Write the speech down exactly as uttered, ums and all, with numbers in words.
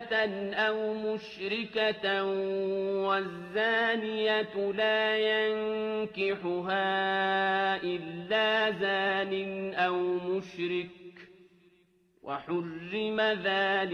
أو مشركة والزانية لا ينكحها إلا زان أو مشرك وحرم ذلك